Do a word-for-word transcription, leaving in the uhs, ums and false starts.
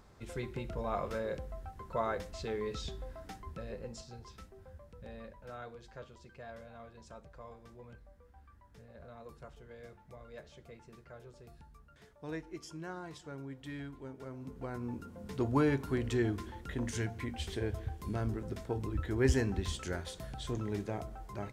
Three people out of a, a quite serious uh, incident, uh, and I was casualty carer, and I was inside the car with a woman, uh, and I looked after her while we extricated the casualties. Well, it, it's nice when we do, when, when, when the work we do contributes to a member of the public who is in distress. Suddenly that, that